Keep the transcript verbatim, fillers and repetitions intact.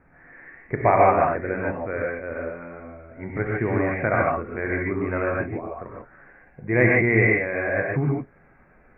che parla delle nostre eh, impressioni e speranze per il duemilaventiquattro. Direi che eh, è tutto.